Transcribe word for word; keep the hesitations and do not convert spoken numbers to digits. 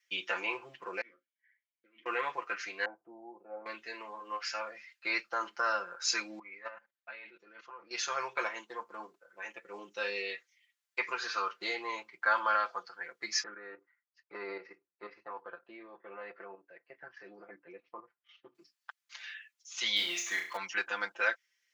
Y también es un problema. Es un problema porque al final tú realmente no, no sabes qué tanta seguridad hay en tu teléfono. Y eso es algo que la gente no pregunta. La gente pregunta eh, qué procesador tiene, qué cámara, cuántos megapíxeles, qué, qué sistema operativo, pero nadie pregunta qué tan seguro es el teléfono. Sí, estoy completamente de acuerdo.